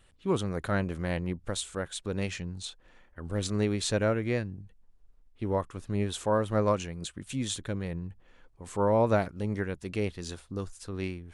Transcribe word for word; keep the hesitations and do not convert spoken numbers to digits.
He wasn't the kind of man you pressed for explanations, and presently we set out again. He walked with me as far as my lodgings, refused to come in, but for all that lingered at the gate as if loath to leave.